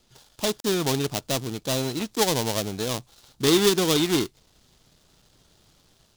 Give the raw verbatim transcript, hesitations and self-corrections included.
화이트 머니를 받다 보니까 일 조가 넘어가는데요. 메이웨더가 일 위,